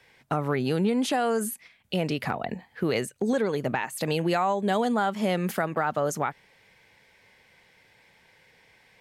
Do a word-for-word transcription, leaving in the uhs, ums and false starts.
of reunion shows, Andy Cohen, who is literally the best. I mean, we all know and love him from Bravo's Watch.